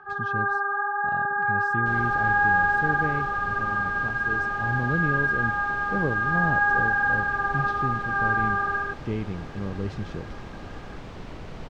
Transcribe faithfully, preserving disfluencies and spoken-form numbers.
relationships uh, kind of series. I did a survey with one of my classes on millennials, and there were lots of, of questions regarding dating and relationships.